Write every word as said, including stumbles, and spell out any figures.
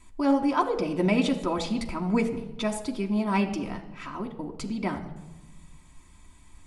Well, the other day the Major thought he'd come with me, just to give me an idea how it ought to be done.